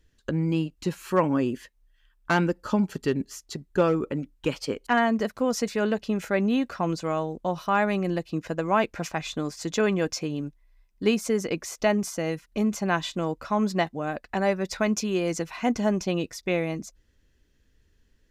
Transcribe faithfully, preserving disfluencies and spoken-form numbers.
a need to thrive and the confidence to go and get it. And of course, if you're looking for a new comms role or hiring and looking for the right professionals to join your team, Lisa's extensive international comms network and over twenty years of headhunting experience